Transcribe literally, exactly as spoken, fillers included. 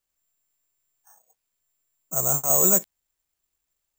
أنا هاقول لك